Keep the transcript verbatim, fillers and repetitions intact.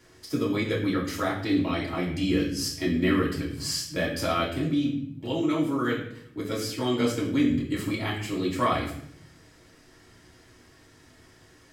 to the way that we are trapped in by ideas and narratives that uh, can be blown over it with a strong gust of wind if we actually try.